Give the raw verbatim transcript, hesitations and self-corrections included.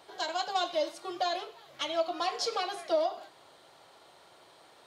తర్వాత వాళ్ళు తెలుసుకుంటారు అని ఒక మంచి మనసుతో